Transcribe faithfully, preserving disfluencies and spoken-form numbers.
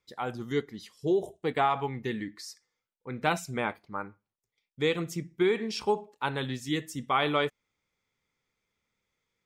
Also wirklich Hochbegabung Deluxe. Und das merkt man. Während sie Böden schrubbt, analysiert sie beiläufig